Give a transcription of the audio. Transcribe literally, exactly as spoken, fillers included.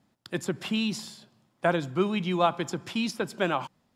It's a peace that has buoyed you up. It's a peace that's been a